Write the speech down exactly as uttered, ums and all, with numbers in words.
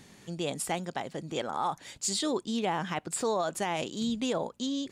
零点三个百分点了哦，指数依然还不错，在一六一